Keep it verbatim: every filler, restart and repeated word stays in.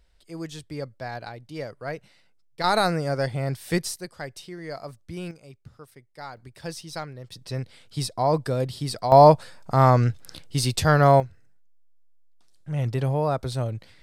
it would just be a bad idea, right? God, on the other hand, fits the criteria of being a perfect God because he's omnipotent. He's all good. He's all, um, he's eternal. Man, did a whole episode